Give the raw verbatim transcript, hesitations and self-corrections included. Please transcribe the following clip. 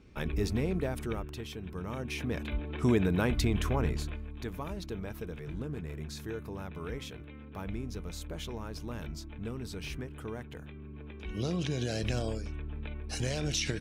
is named after optician Bernard Schmidt, who in the nineteen twenties devised a method of eliminating spherical aberration by means of a specialized lens known as a Schmidt corrector. Little did I know, an amateur